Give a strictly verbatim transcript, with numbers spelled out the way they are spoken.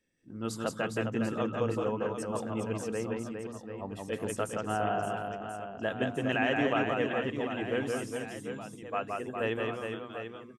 النسخه بتاعت بنتين الاكبر اللي هو كان اسمها امي فيرس او مش فاكر اسمها، لا بنتين العادي وبعد كده بنتين امي فيرس، بعد كده تقريبا